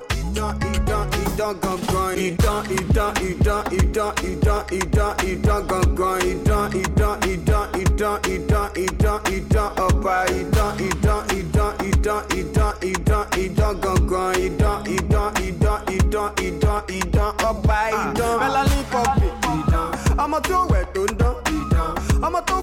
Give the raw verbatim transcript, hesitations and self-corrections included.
Idán, idán, idán gangan. Idán, idán, idán, idán, idán, idán, idán gangan. Idán, idán, idán, idán, idán, idán, idán ọba. Idán, idán, idán, idán, idán, idán, idán gangan. Idán, idán, idán, idán, idán, idán ọba. Idán. Melanin pop it. Idán. Ọmọ tó wẹ̀ tó ń dán. Idán. Ọmọ tó